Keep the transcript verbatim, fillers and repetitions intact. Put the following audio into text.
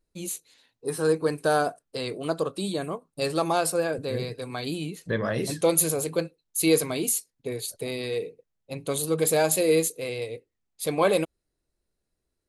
maíz es, haz de cuenta, eh, una tortilla, ¿no? Es la masa de, de- de maíz. ¿De maíz? Entonces, hace cuenta, sí, es de maíz. Este, entonces lo que se hace es, eh, se muele, ¿no?